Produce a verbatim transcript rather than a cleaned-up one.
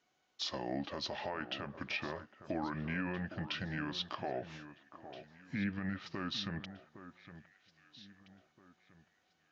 Salt has a high temperature or a new and continuous cough, even if those symptoms